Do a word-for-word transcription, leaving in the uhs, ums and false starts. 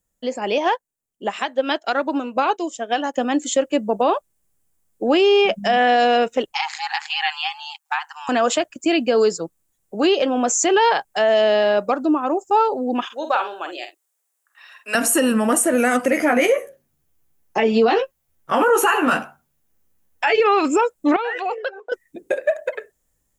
خلص عليها لحد ما اتقربوا من بعض، وشغلها كمان في شركة باباه. وفي الآخر أخيرا يعني بعد مناوشات كتير اتجوزوا. والممثلة آه، برضو معروفة ومحبوبة عموما يعني. نفس الممثل اللي انا قلت لك عليه، أيوة عمر وسلمى. أيوة بالظبط، برافو.